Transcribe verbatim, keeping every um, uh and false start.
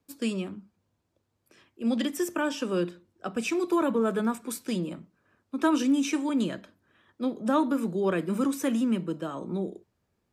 пустыне. И мудрецы спрашивают, а почему Тора была дана в пустыне? Ну там же ничего нет. Ну дал бы в городе, в Иерусалиме бы дал. Ну